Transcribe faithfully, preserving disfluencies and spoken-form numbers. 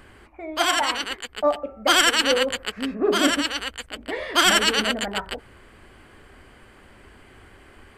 Laban, O F W. Mali na naman ako.